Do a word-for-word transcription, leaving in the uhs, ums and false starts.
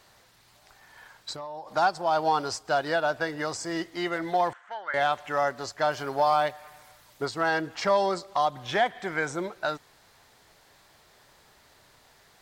So that's why I want to study it. I think you'll see even more fully after our discussion why Miz Rand chose objectivism as